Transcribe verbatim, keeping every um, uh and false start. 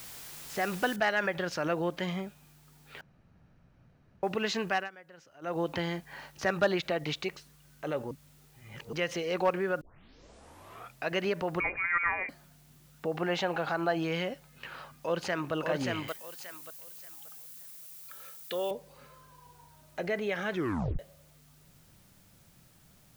Sample parameters अलग होते हैं, पॉपुलेशन पैरामीटर्स अलग होते हैं, सैंपल स्टैटिस्टिक्स अलग होते हैं। जैसे एक और भी बता, अगर ये पॉपुलेशन पॉपुलेशन का खाना ये है और सैंपल का सैंपल और सैंपल और सैंपल तो अगर यहाँ जो